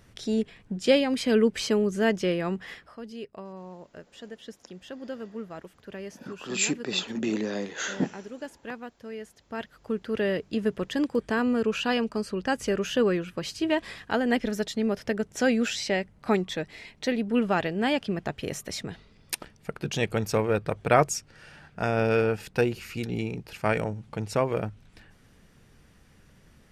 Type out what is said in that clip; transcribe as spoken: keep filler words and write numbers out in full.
dzieją się lub się zadzieją. Chodzi o przede wszystkim przebudowę bulwarów, która jest już na wykończeniu, a druga sprawa to jest Park Kultury i Wypoczynku. Tam ruszają konsultacje, ruszyły już właściwie, ale najpierw zaczniemy od tego, co już się kończy, czyli bulwary. Na jakim etapie jesteśmy? Faktycznie końcowy etap prac. W tej chwili trwają końcowe